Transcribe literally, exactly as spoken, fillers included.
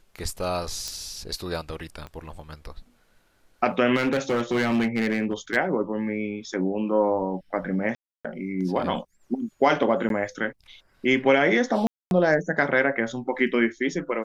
¿Qué estás estudiando ahorita por los momentos? Actualmente estoy estudiando ingeniería industrial, voy por mi segundo cuatrimestre y Sí. bueno, cuarto cuatrimestre. Y por ahí estamos dándole a esta carrera que es un poquito difícil, pero